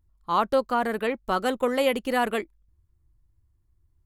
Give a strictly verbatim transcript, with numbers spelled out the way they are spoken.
ஆட்டோக்காரர்கள் பகல் கொள்ளை அடிக்கிறார்கள்.